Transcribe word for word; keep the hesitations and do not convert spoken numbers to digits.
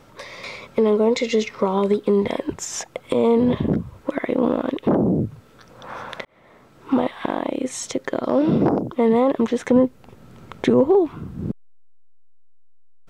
And I'm going to just draw the indents in where I want my eyes to go. And then I'm just going to do a hole.